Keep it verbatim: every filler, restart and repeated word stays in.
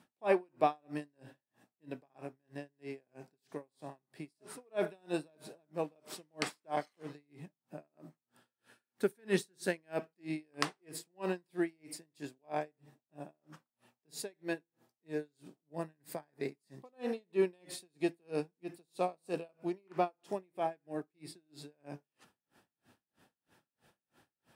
plywood bottom in the in the bottom, and then the uh, the scroll sawn pieces. So what I've done is I've, I've built up some more stock for the um, to finish this thing up. The uh, it's one and three eighths inches wide. Um, the segment is one and five eighths inches. What I need to do next is get the get the saw set up. We need about twenty-five more pieces. Uh,